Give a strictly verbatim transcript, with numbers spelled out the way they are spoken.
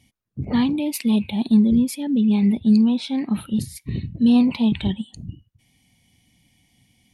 Nine days later, Indonesia began the invasion of its main territory.